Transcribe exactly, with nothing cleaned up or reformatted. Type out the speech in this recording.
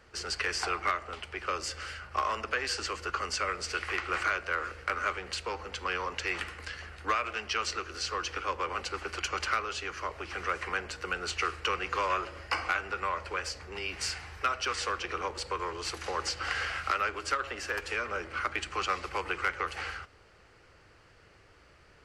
business case to the department, because on the basis of the concerns that people have had there, and having spoken to my own team, rather than just look at the surgical hub, I want to look at the totality of what we can recommend to the Minister. Donegal and the Northwest needs not just surgical hubs but other supports, and I would certainly say to you, and I'm happy to put on the public record,